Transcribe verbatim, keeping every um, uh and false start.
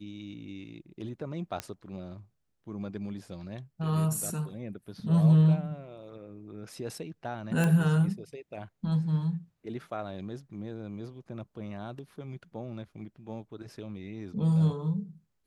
e ele também passa por uma, por uma demolição, né? Ele Nossa. apanha do pessoal Uhum. para se aceitar, né? Para conseguir se Aham. aceitar. Uhum. Ele fala, "É, mesmo, mesmo, mesmo tendo apanhado, foi muito bom, né? Foi muito bom poder ser eu mesmo, e tal." Uhum.